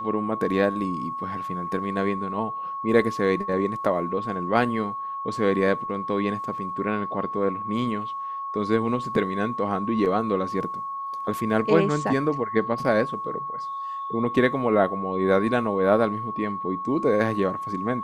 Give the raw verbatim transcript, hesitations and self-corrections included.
por un material y, y, pues al final termina viendo, no, mira que se vería bien esta baldosa en el baño o se vería de pronto bien esta pintura en el cuarto de los niños. Entonces uno se termina antojando y llevándola, ¿cierto? Al final pues no entiendo Exacto. por qué pasa eso, pero pues uno quiere como la comodidad y la novedad al mismo tiempo y tú te dejas llevar fácilmente.